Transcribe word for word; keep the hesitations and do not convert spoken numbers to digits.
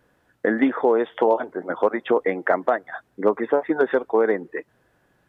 Él dijo esto antes, mejor dicho, en campaña. Lo que está haciendo es ser coherente.